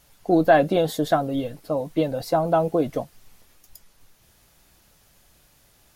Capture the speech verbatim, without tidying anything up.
故在电视上的演奏变得相当贵重。